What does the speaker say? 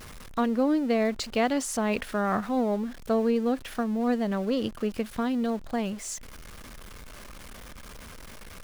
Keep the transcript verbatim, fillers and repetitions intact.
On going there to get a site for our home, though we looked for more than a week, we could find no place.